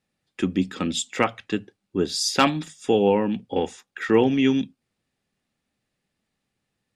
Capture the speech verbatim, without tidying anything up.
to be constructed with some form of chromium